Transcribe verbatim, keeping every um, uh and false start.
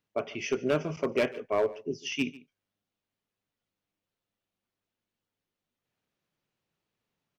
but he should never forget about his sheep.